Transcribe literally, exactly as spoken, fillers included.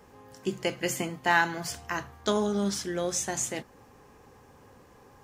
y te presentamos a todos los sacerdotes